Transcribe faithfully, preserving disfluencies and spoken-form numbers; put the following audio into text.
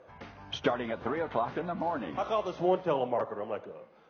starting at three o'clock in the morning. I call this one telemarketer. I'm like, uh,